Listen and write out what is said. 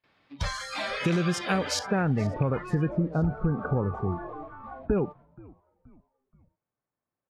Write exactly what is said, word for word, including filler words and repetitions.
Delivers outstanding productivity and print quality. Built